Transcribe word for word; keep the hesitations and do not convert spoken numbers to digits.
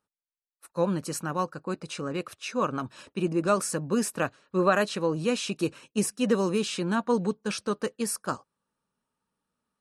В комнате сновал какой-то человек в черном, передвигался быстро, выворачивал ящики и скидывал вещи на пол, будто что-то искал.